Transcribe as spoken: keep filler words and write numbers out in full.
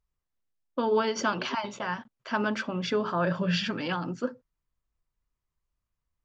哦，我也想看一下他们重修好以后是什么样子。